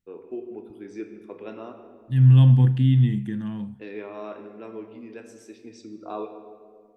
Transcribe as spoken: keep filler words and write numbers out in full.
äh, hochmotorisierten Verbrenner. Im Lamborghini, genau. Äh, ja, in einem Lamborghini lässt es sich nicht so gut au